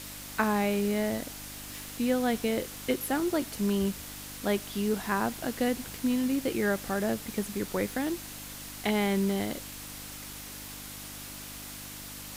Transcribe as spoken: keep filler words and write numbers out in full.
I feel like it, it sounds like to me like you have a good community that you're a part of because of your boyfriend, and